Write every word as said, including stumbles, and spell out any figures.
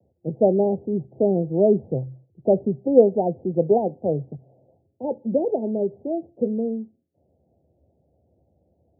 And so now she's transracial because she feels like she's a black person. I, that don't make sense to me.